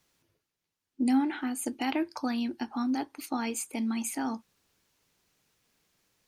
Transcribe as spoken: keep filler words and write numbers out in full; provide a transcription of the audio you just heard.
None has a better claim upon that device than myself.